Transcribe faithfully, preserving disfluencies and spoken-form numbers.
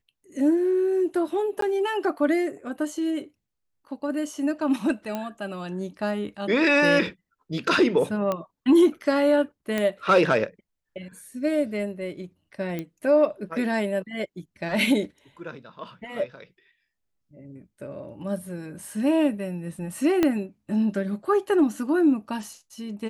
うーんと、ほんとになんかこれ、私、ここで死ぬかもって思ったのはにかいあって。ええ！にかいも。そう、にかいあって、はいはいはい。え、スウェーデンでいっかいと、ウクはい。ライナでいっかい。ウクライナ、ははいではい。えっと、まずスウェーデンですね。スウェーデン、うんと、旅行行ったのもすごい昔で